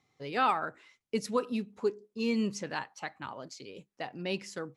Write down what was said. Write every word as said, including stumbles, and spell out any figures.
they are. It's what you put into that technology that makes or